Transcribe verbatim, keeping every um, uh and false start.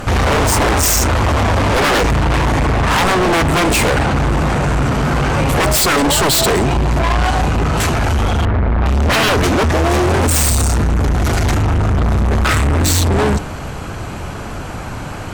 It's really having an adventure. That's so interesting. Oh, look at this.